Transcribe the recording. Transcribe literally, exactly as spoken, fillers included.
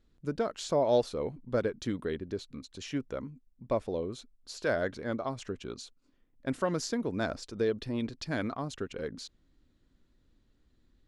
The Dutch saw also, but at too great a distance to shoot them, buffaloes, stags, and ostriches, and from a single nest they obtained ten ostrich eggs.